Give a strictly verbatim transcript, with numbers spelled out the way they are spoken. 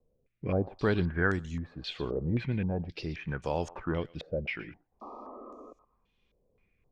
Widespread and varied uses for amusement and education evolved throughout the century.